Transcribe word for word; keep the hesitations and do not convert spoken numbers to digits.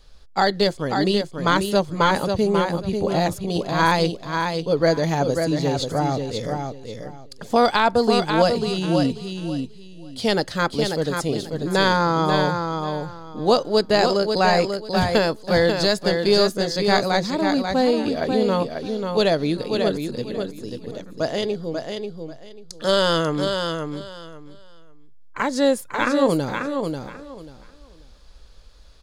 are different. Are me, different. myself, me, my myself, opinion. My when opinion, people ask me, I, I would rather have would a C J Stroud there. there. For I believe, For what, I believe he, what he can accomplish, can for, accomplish the for the team. Now, now what would that what look would like, that look like for Justin Fields in Chicago? Like, how do we like, play? Do we play you know, you know, whatever. You, whatever. You, you, whatever. You, whatever. But anywho, but anywho, um, um, I just, I don't know. I don't know.